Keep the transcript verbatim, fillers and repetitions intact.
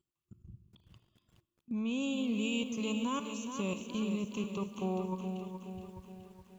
Милитли Настя, или ты тупой?